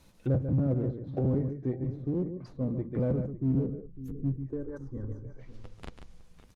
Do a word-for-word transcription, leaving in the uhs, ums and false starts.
Las naves oeste y sur son de claro estilo cisterciense.